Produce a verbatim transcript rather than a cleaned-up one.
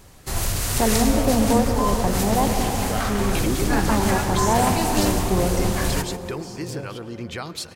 Saliendo de un bosque de palmeras, dirigimos a una tablada de